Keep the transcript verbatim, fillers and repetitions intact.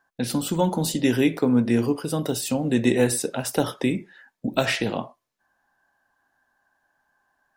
Elles sont souvent considérées comme des représentations des déesses Astarté ou Ashéra.